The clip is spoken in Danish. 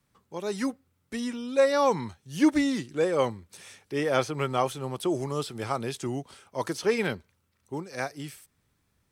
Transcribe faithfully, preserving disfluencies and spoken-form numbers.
hvor der er jubilæum. Jubilæum. Det er simpelthen afsnit nummer to hundrede, som vi har næste uge. Og Katrine, hun er i